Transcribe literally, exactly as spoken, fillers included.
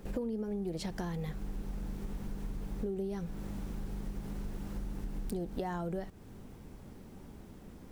พรุ่งนี้มันอยู่ราชการนะรู้หรือยังหยุดยาวด้วย